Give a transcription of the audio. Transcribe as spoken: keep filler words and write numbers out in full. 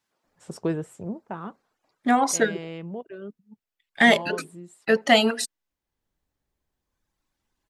essas coisas assim, tá. Nossa. Eh, morango, É, eu nozes. eu tenho